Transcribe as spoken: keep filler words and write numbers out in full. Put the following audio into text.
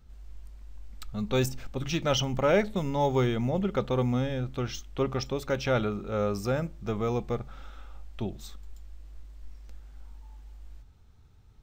То есть подключить к нашему проекту новый модуль, который мы только что скачали, Zend Developer Tools.